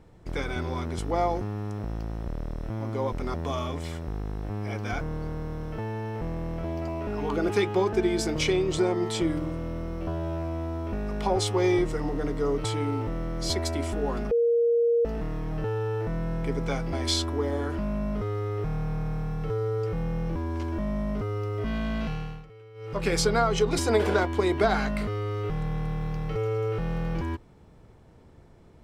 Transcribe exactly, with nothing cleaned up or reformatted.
That analog as well. We'll go up and above, add that. And we're going to take both of these and change them to a pulse wave, and we're going to go to sixty-four. In the give it that nice square. Okay, so now as you're listening to that play back,